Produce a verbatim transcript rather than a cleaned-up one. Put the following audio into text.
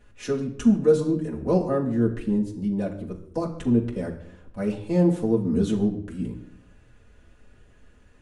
Surely two resolute and well-armed Europeans need not give a thought to an attack by a handful of miserable beings.